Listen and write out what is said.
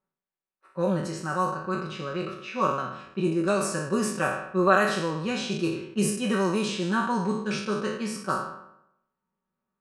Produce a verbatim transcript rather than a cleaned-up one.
В комнате сновал какой-то человек в черном, передвигался быстро, выворачивал ящики и скидывал вещи на пол, будто что-то искал.